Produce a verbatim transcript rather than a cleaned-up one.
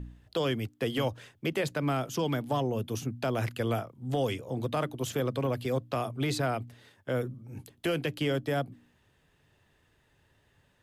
toimitte jo. Miten tämä Suomen valloitus nyt tällä hetkellä voi? Onko tarkoitus vielä todellakin ottaa lisää ö, työntekijöitä ja